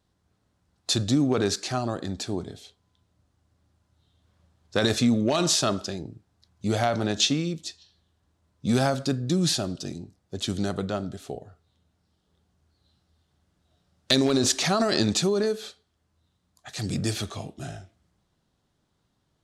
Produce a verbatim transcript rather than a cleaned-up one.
to do what is counterintuitive. That if you want something you haven't achieved, you have to do something that you've never done before. And when it's counterintuitive, that can be difficult, man.